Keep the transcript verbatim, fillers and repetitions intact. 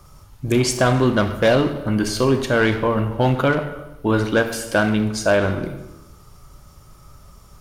They stumbled and fell, and the solitary horn honker was left standing silently.